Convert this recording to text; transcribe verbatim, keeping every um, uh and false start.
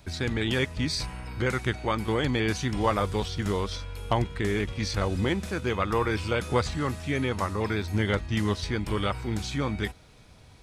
S M y X, ver que cuando m es igual a dos y dos, aunque x aumente de valores, la ecuación tiene valores negativos, siendo la función de